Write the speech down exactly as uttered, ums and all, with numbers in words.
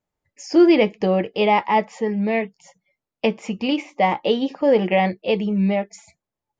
Su director era Axel Merckx, ex ciclista e hijo del gran Eddy Merckx.